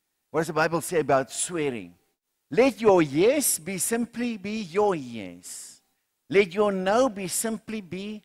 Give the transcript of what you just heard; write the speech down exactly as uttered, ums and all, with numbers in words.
What does the Bible say about swearing? Let your yes be simply be your yes. Let your no be simply be